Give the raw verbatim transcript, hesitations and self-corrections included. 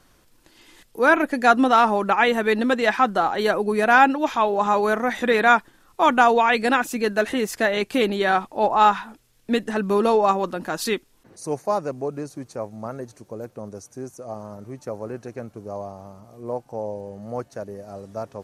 weerarka gaadmada ah oo dhacay habeennimadii Axadda ayaa ugu yaraan waxa uu ahaa weerar xiriir ah oo dhaawacay ganacsiga dalxiiska ee Kenya oo ah mid halbowlow ah waddankaasi. So far the bodies which have managed to collect on the streets and which have already taken to our local mortuary are that of